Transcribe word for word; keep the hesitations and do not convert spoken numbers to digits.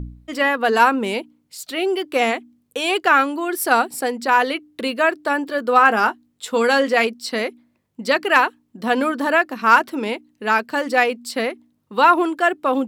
जायवलामे स्ट्रिंगकेँ एक आँगुरसँ सञ्चालित ट्रिगर तन्त्र द्वारा छोड़ल जाइत छै जकरा धनुर्धरक हाथमे राखल जाइत छै वा हुनकर पहुँचक बाहर राखल जाइत छै।